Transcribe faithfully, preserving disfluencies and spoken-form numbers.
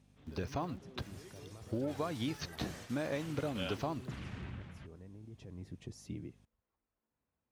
Defant. Hon var gift med en brandefant. Nei decenni successivi.